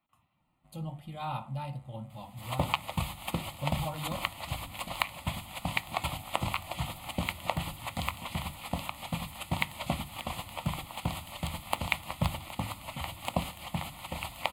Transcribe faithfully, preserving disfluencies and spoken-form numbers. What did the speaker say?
เจ้านกพิราบได้ตะโกนออกมาว่าคนทรยศ